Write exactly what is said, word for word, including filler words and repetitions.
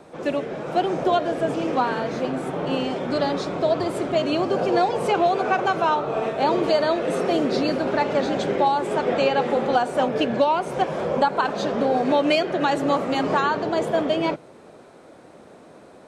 Foram todas as linguagens e durante todo esse período que não encerrou no Carnaval. É um verão estendido para que a gente possa ter a população que gosta da parte do momento mais movimentado, mas também a